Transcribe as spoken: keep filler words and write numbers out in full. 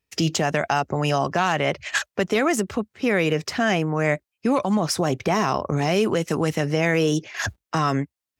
each other up and we all got it. But there was a p- period of time where you were almost wiped out, right? With, with a very, um,